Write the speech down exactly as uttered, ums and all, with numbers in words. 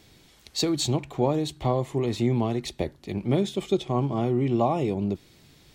So it's not quite as powerful as you might expect, and most of the time I rely on the